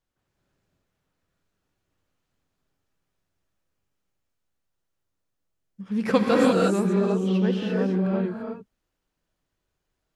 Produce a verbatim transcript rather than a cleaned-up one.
Wie kommt das denn? Also, hast du was Schwächen Mario Kart?